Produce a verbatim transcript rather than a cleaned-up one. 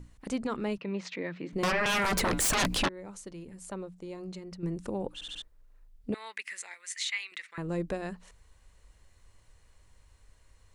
I did not make a mystery of his name to excite curiosity, as some of the young gentlemen thought, nor because I was ashamed of my low birth.